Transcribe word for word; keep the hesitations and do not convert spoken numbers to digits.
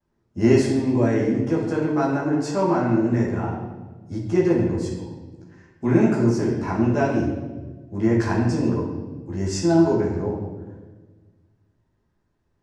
예수님과의 인격적인 만남을 체험하는 은혜가 있게 되는 것이고, 우리는 그것을 당당히 우리의 간증으로, 우리의 신앙 고백으로